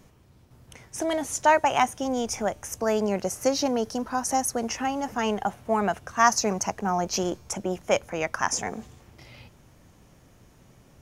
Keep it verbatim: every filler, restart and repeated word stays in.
So I'm going to start by asking you to explain your decision-making process when trying to find a form of classroom technology to be fit for your classroom.